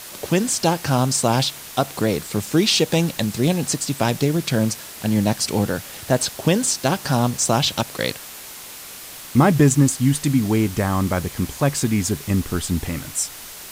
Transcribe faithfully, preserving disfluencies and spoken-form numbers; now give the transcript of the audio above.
Quince.com slash upgrade for free shipping and three sixty-five day returns on your next order. That's quince.com slash upgrade. My business used to be weighed down by the complexities of in-person payments.